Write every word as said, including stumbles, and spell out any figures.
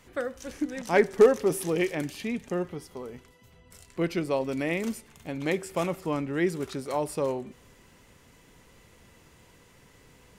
Purposely. I purposely, and she purposefully, butchers all the names and makes fun of Fluindreeze, which is also